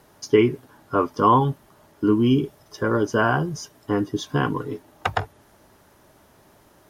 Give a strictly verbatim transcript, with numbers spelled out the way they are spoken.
State of Don Luis Terrazas and his family.